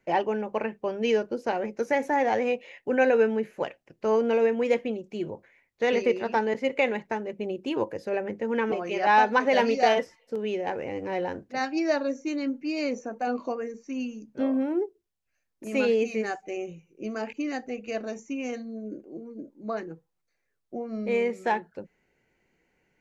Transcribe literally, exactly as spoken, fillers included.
algo no correspondido, tú sabes. Entonces esas edades uno lo ve muy fuerte, todo uno lo ve muy definitivo. Entonces le estoy Sí. tratando de decir que no es tan definitivo, que solamente es una, No, le y queda más aparte de la la mitad de vida, su vida en adelante. la vida recién empieza tan jovencito. Ujú. Sí, sí, sí. Imagínate, imagínate que recién, un, bueno, un, Exacto.